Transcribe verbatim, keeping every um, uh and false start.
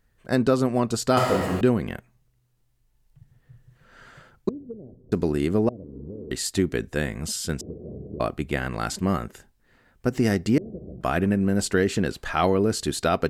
and doesn't want to stop them from doing it. We've been asked to believe a lot of very stupid things since the law began last month, but the idea that the Biden administration is powerless to stop a